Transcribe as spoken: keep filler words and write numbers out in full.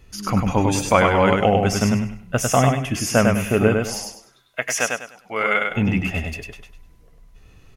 It's composed by Roy Orbison, assigned to Sam Phillips, except where indicated.